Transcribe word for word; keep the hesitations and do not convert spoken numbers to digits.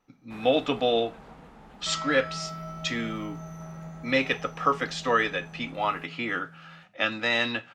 multiple scripts to make it the perfect story that Pete wanted to hear. And then